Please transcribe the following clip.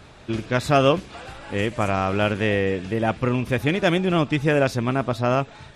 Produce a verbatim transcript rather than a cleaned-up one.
Casado, eh, para hablar de, de la pronunciación y también de una noticia de la semana pasada